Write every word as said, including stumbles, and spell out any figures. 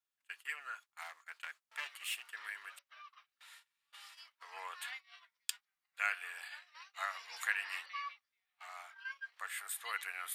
Противно, а это опять ищите мои мотивы. Вот. Далее, а укоренение. А большинство это не